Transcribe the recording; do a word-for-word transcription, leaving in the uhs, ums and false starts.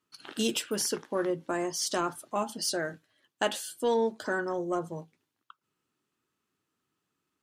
Each was supported by a staff officer at full colonel level.